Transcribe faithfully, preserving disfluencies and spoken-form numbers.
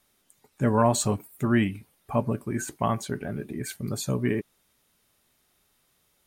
There were also three publicly sponsored entities from the Soviet Union.